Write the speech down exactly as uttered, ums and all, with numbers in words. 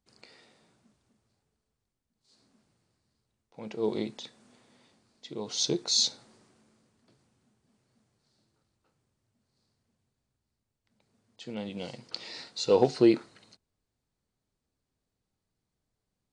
zero point zero eight two zero six, two ninety-nine. So hopefully